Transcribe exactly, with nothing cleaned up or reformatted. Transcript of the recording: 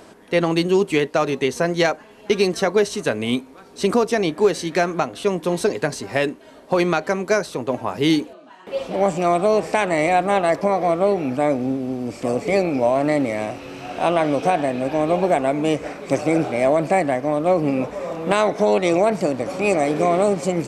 电农林务局投入第三页已经超过四十年，辛苦遮尔久的时间，梦想总算会当实现，互因嘛感觉相当欢喜。我想说等下啊，咱来看看都唔知有小省无安尼尔，啊，咱就较定来讲，都不甲咱买特省茶，阮太太讲都，哪有可能阮做特省啊？伊讲都先